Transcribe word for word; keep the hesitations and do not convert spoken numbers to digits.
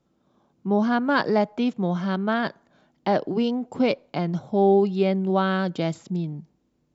Mohamed Latiff Mohamed Edwin Koek and Ho Yen Wah Jesmine